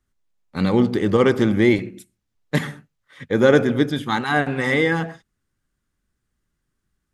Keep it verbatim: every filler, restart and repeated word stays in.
انا قلت اداره البيت. اداره البيت مش معناها ان هي